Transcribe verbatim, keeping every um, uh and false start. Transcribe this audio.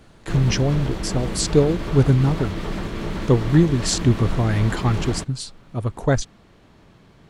conjoined itself still with another, the really stupefying consciousness of a quest